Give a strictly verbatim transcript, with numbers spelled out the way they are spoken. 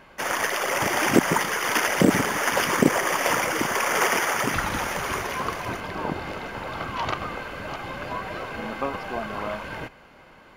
boat's going away.